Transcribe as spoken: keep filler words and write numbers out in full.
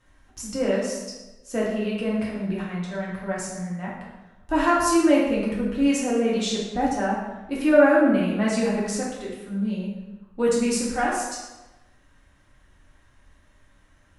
"Dearest," said he, again coming behind her and caressing her neck, "perhaps you may think it would please her ladyship better if your own name, as you have accepted it from me, were to be suppressed?"